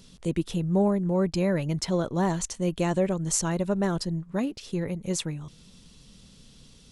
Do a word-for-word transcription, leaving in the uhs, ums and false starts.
They became more and more daring until at last they gathered on the side of a mountain right here in Israel.